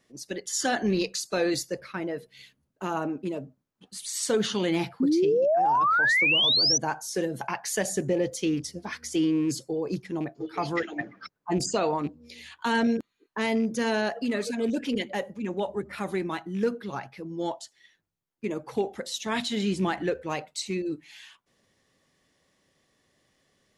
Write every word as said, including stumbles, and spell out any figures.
but it certainly exposed the kind of, um, you know, social inequity uh, across the world, whether that's sort of accessibility to vaccines or economic recovery and so on. Um, and, uh, you know, so looking at, at, you know, what recovery might look like and what, you know, corporate strategies might look like to